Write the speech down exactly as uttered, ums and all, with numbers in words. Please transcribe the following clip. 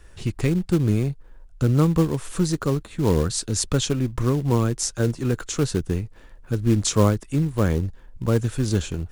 He came to me a number of physical cures, especially bromides and electricity, had been tried in vain by the physician.